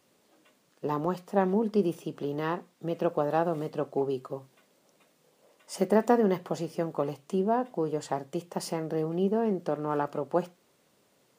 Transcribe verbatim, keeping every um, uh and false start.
La muestra multidisciplinar metro cuadrado metro cúbico. Se trata de una exposición colectiva cuyos artistas se han reunido en torno a la propuesta